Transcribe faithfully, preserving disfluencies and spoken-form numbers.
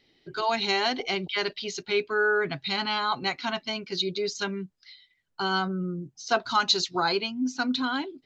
go ahead and get a piece of paper and a pen out and that kind of thing, because you do some um, subconscious writing sometime.